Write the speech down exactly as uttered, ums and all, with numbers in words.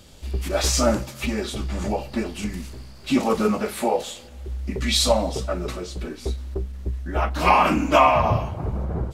La sainte pièce de pouvoir perdue qui redonnerait force et puissance à notre espèce. La Granda!